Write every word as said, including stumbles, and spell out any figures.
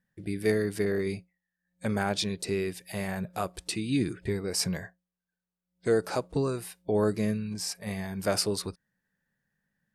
be very, very imaginative and up to you, dear listener. There are a couple of organs and vessels with